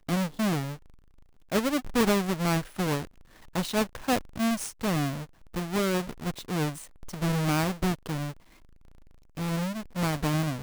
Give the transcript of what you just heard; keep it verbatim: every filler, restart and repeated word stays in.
and here, over the portals of my fort, I shall cut in stone the word which is to be my beacon and my banner.